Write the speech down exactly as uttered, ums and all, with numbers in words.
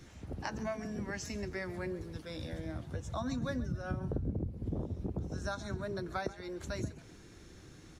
At the moment we're seeing a bit of wind in the Bay Area, but it's only wind though. There's actually a wind advisory in place.